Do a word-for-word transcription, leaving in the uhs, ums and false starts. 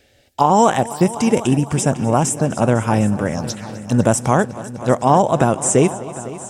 All at fifty to eighty percent less than other high-end brands. And the best part? They're all about safe,